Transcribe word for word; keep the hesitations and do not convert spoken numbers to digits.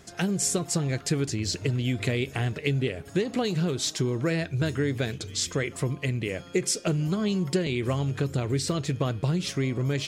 and satsang activities in the U K and India. They're playing host to a rare mega event straight from India. It's a nine-day Ram Katha recited by Bhai Shri Ramesh